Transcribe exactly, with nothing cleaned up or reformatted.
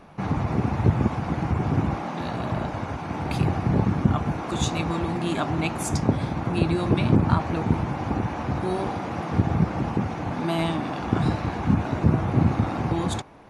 Okay, अब कुछ नहीं बोलूँगी। अब नेक्स्ट वीडियो में आप लोगों को मैं